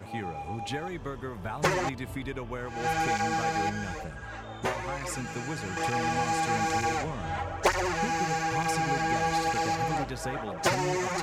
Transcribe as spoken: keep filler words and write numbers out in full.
Hero, Jerry Burger valiantly defeated a werewolf king by doing nothing, while Hyacinth the wizard turned the monster into a worm. Who could have possibly guessed that the heavily disabled team